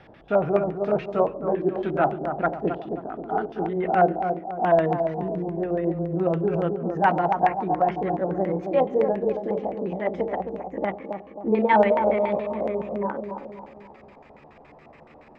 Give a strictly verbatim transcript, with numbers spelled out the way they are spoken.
trzeba zrobić coś, co będzie przydatne praktycznie tam, czyli a, a, były, było dużo zabaw takich właśnie prowadzenia świecy logicznych, takich rzeczy, takich, które nie miały e, no,